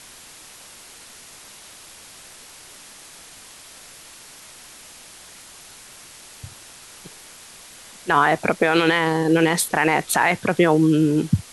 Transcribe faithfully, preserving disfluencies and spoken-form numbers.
No, è proprio, non è, non è stranezza, è proprio un,